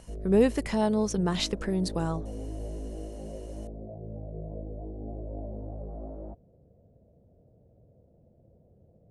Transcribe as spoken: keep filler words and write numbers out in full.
Remove the kernels and mash the prunes well.